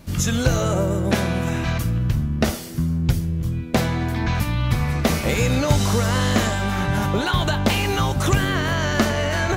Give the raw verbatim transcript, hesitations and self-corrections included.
To love ain't no crime, Lord, there ain't no crime